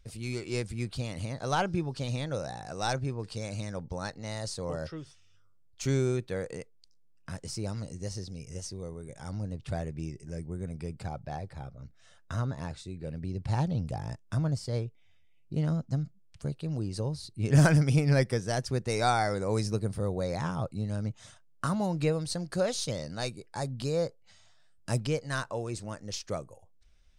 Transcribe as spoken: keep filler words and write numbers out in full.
If you if you can't handle, a lot of people can't handle that. A lot of people can't handle bluntness or, or truth, truth or. I, see, I'm. This is me. This is where we're. I'm gonna try to be like we're gonna good cop, bad cop. I'm. I'm actually gonna be the padding guy. I'm gonna say, you know, them freaking weasels. You know what I mean? Like, cause that's what they are. They're always looking for a way out. You know what I mean? I'm gonna give them some cushion. Like I get, I get not always wanting to struggle.